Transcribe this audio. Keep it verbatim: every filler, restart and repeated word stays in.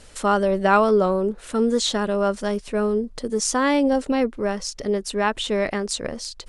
Father, thou alone, from the shadow of thy throne to the sighing of my breast and its rapture answerest.